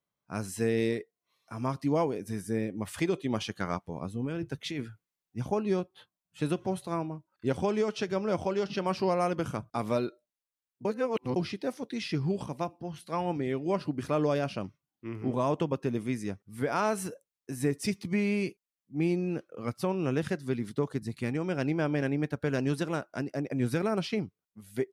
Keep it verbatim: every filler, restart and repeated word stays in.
אז אמרתי, וואו, זה, זה מפחיד אותי מה שקרה פה. אז הוא אומר לי, תקשיב, יכול להיות שזו פוסט-טראומה, יכול להיות שגם לא, יכול להיות שמשהו עלה לבך, אבל הוא שיתף אותי שהוא חווה פוסט-טראומה מאירוע שהוא בכלל לא היה שם. הוא ראה אותו בטלוויזיה. ואז זה הציט בי מין רצון ללכת ולבדוק את זה, כי אני אומר, אני מאמן, אני מטפל, אני עוזר, אני, אני, אני עוזר לאנשים,